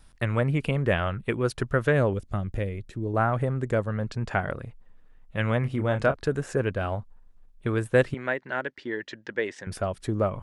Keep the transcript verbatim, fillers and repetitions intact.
And when he came down, it was to prevail with Pompey to allow him the government entirely. And when he went up to the citadel, it was that he might not appear to debase himself too low.